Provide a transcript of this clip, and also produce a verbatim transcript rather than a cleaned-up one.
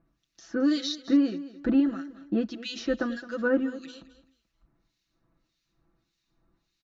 Слышь ты, Прима, я тебе еще там наговорюсь.